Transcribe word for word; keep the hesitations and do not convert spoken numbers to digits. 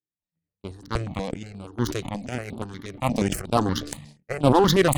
tanto y nos gusta y contar, con el que tanto disfrutamos. Eh, nos vamos a ir a